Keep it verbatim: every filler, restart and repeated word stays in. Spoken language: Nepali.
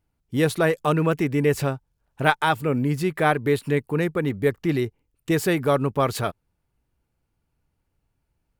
यसलाई अनुमति दिनेछ र आफ्नो निजी कार बेच्ने कुनै पनि व्यक्तिले त्यसै गर्नुपर्छ।